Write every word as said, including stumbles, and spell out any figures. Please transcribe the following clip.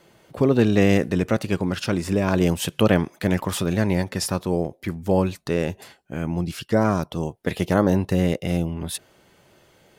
Quello delle delle pratiche commerciali sleali è un settore che nel corso degli anni è anche stato più volte, ehm, modificato, perché chiaramente è un